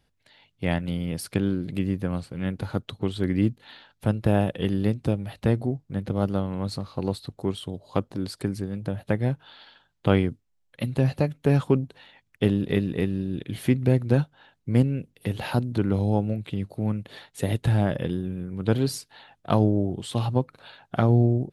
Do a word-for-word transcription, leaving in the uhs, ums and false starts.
يعني سكيل جديدة مثلا ان انت خدت كورس جديد، فانت اللي انت محتاجه ان انت بعد لما مثلا خلصت الكورس وخدت السكيلز اللي انت محتاجها، طيب انت محتاج تاخد ال ال ال الفيدباك ده من الحد اللي هو ممكن يكون ساعتها المدرس او صاحبك او